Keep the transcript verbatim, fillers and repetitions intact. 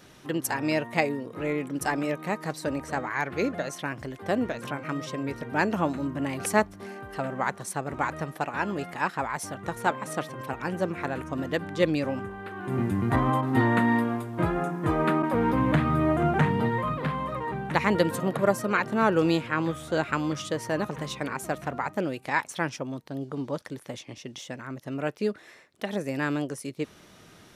ድምጽ አሜሪካ ሬዲዮ ድምጽ አሜሪካ ካብሶኒክ ሰብ ዓርቢ ب22 ب25 ሜትር ባንድ ከምኡን ብናይል ሳት ካብ ኣርባዕተ ክሳብ ኣርባዕተ ፈርቓን ወይ ከዓ ካብ ዓሰርተ ክሳብ ዓሰርተ ፈርቓን ዘመሓላልፎ መደብ ጀሚሩ دحين دمتكم كبرى سمعتنا لومي حاموس حاموش سنة خلتاشحن عصرت أربعة ويكا عشران شموتن جنبوت كلتاشحن شدشان عام تمرتيو تحرزينا من قصيتي